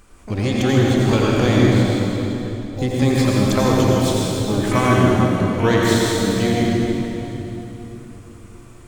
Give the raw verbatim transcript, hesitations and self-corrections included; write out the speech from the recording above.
When he dreams of better things, he thinks of intelligence, refinement, grace, and beauty.